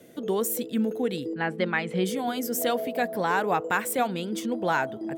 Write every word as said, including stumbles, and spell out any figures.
Doce e Mucuri. Nas demais regiões, o céu fica claro a parcialmente nublado.